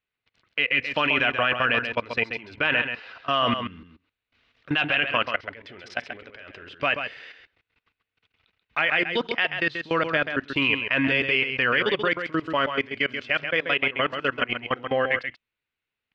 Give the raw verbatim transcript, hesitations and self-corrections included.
It's, it's funny, funny that, that Ryan Hartnett's on the same team as Bennett. Um, and that Bennett contract we'll get to in a second with the Panthers. But I, I look at this Florida Panther team, and they, they, they're able to break through finally. They give the Tampa Bay Lightning run for their money, one more